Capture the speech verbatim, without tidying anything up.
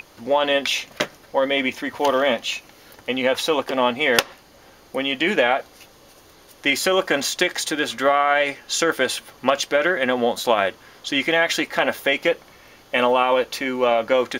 one inch or maybe three quarter inch, and you have silicone on here, when you do that, the silicone sticks to this dry surface much better and it won't slide. So you can actually kind of fake it and allow it to uh, go to